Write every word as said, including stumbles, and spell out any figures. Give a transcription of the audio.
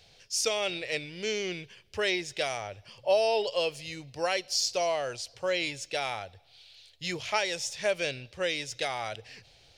Sun and moon, praise God. All of you bright stars, praise God. You highest heaven, praise God.